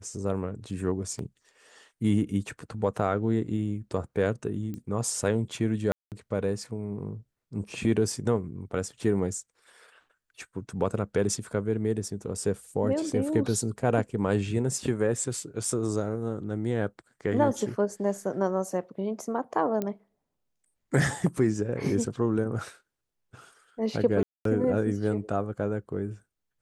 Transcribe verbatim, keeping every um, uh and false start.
essas armas de jogo assim. E, e, tipo, tu bota água e, e tu aperta e, nossa, sai um tiro de água que parece um, um tiro assim. Não, não parece um tiro, mas, tipo, tu bota na pele e assim fica vermelho, assim, o troço é forte, Meu assim. Eu fiquei Deus. pensando, caraca, imagina se tivesse ess- essas armas na, na minha época, que a Não, se gente. fosse nessa, na nossa época, a gente se matava, né? Pois é, esse é o problema. Acho A que é por galera isso que não ah, existiu. inventava cada coisa.